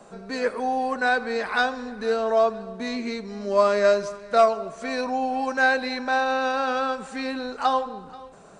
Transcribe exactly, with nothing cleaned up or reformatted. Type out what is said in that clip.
يسبحون بحمد ربهم ويستغفرون لمن في الأرض